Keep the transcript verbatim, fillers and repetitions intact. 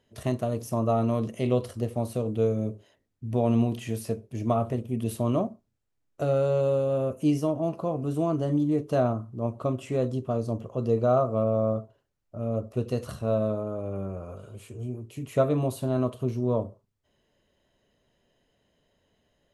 Trent Alexander-Arnold et l'autre défenseur de Bournemouth, je sais, je me rappelle plus de son nom. Euh, ils ont encore besoin d'un milieu de terrain. Donc, comme tu as dit, par exemple, Odegaard, euh, euh, peut-être, euh, je- je- tu, tu avais mentionné un autre joueur.